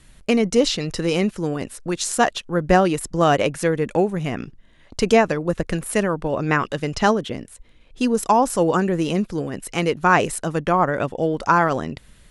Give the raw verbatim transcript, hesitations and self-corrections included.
In addition to the influence which such rebellious blood exerted over him, together with a considerable amount of intelligence, he was also under the influence and advice of a daughter of old Ireland,